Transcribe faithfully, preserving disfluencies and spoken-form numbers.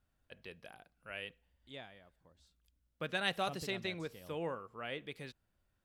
did that, right? Yeah, yeah, of course. But then I thought Something the same thing with scale. Thor, right? Because